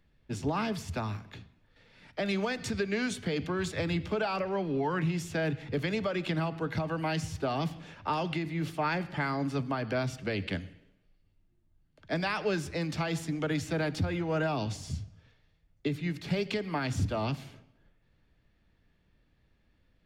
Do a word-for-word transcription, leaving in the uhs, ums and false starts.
his livestock. And he went to the newspapers and he put out a reward. He said, if anybody can help recover my stuff, I'll give you five pounds of my best bacon. And that was enticing, but he said, I tell you what else. If you've taken my stuff,